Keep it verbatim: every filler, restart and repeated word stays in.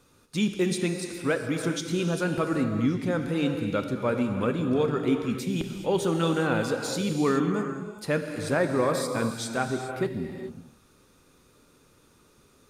Deep Instinct's threat research team has uncovered a new campaign conducted by the Muddy Water A P T, also known as Seedworm, Temp Zagros, and Static Kitten.